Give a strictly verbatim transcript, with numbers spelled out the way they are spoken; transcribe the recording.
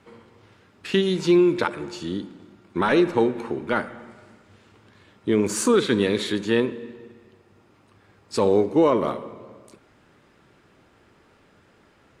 披荆斩棘，埋头苦干，用四十年时间走过了